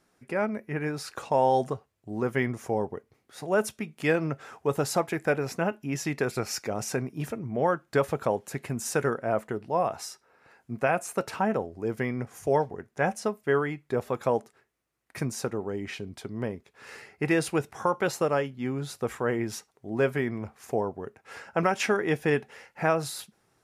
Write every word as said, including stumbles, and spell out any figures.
Again, it is called Living Forward. So let's begin with a subject that is not easy to discuss and even more difficult to consider after loss. And that's the title, Living Forward. That's a very difficult consideration to make. It is with purpose that I use the phrase living forward. I'm not sure if it has